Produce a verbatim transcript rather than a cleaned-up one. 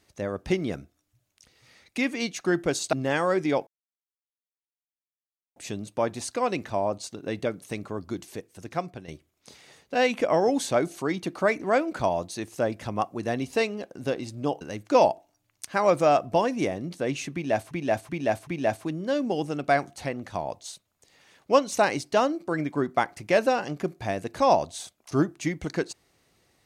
their opinion. Give each group a stake. Narrow the options by discarding cards that they don't think are a good fit for the company. They are also free to create their own cards if they come up with anything that is not that they've got. However, by the end, they should be left, be left, be left, be left with no more than about ten cards. Once that is done, bring the group back together and compare the cards. Group duplicates.